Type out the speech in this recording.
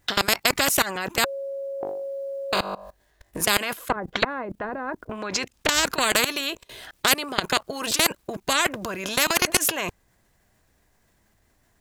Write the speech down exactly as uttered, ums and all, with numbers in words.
हांवें एका सांगात्या जाणें फाटल्या आयताराक म्हजी तांक वाडयली आनी म्हाका उर्जेन उपाट भरिल्लेवरी दिसलें.